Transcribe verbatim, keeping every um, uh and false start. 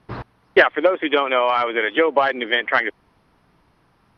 Yeah, for those who don't know, I was at a Joe Biden event trying to